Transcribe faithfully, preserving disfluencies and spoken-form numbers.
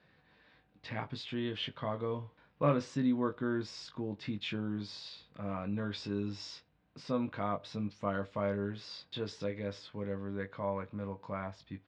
tapestry of Chicago. A lot of city workers, school teachers, uh, nurses, some cops, some firefighters, just I guess whatever they call like middle class people.